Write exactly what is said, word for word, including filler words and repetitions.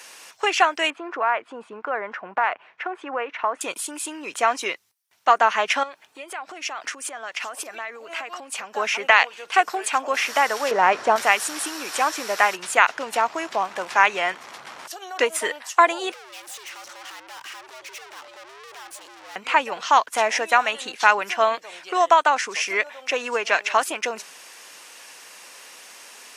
会上对金卓爱进行个人崇拜，称其为朝鲜新兴女将军。报道还称，演讲会上出现了朝鲜迈入太空强国时代，太空强国时代的未来将在新兴女将军的带领下更加辉煌等发言。对此，二零一六年弃朝投韩的韩国执政党国民党籍议员太永浩在社交媒体发文称，若报道属实，这意味着朝鲜政权